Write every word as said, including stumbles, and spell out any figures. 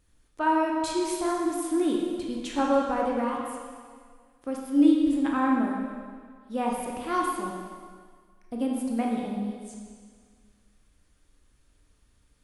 Far too sound asleep to be troubled by the rats, for sleep is an armor, yes, a castle, against many enemies.